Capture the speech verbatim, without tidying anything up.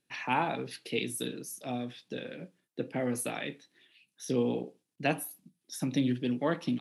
have cases of the the parasite. So that's something you've been working